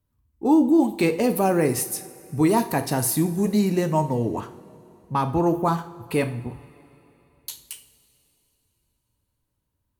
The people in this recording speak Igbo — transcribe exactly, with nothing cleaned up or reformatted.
Ugwu nke Everest bụ ya kachasị ugwu niile nọ n'ụwa ma bụrụkwa nke mbụ.